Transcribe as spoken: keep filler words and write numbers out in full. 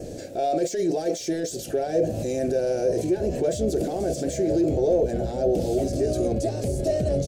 Uh, make sure you like, share, subscribe, and uh, if you got any questions or comments, make sure you leave them below, and I will always get to them.